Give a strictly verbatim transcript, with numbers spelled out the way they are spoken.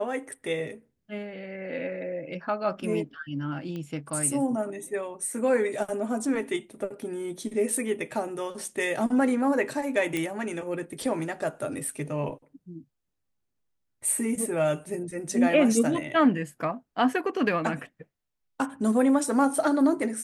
可愛くて、えー、絵はがきみで、たいないい世界です。そうなんですよ。すごい、あの、初めて行った時に綺麗すぎて感動して、あんまり今まで海外で山に登るって興味なかったんですけど、うんスイスは全然違いえ、ましたね。登ったんですか？あ、そういうことではなくて。あ、登りました。まあ、あの、なんていうんで